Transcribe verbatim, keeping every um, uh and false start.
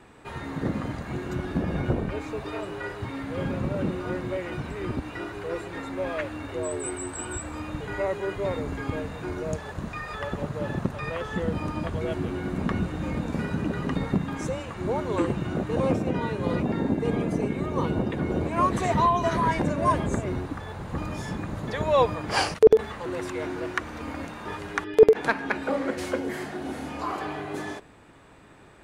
Cardboard bottle, because unless you're epileptic. Say one line, then I say my line, then you say your line. You don't say all the lines at once. Do over. Unless you're epileptic.